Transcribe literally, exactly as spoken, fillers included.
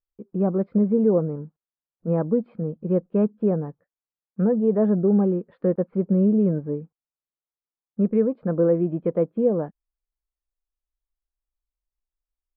яблочно-зеленым, необычный, редкий оттенок. Многие даже думали, что это цветные линзы. Непривычно было видеть это тело,